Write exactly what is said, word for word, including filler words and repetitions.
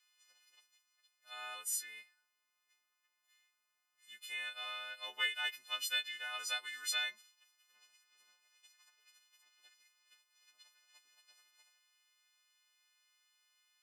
Uh, let's see. You can't, uh, oh wait, I can punch that dude out, is that what you were saying?